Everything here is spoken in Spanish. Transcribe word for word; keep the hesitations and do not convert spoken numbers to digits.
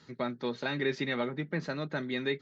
en cuanto a sangre. Sin embargo, estoy pensando también de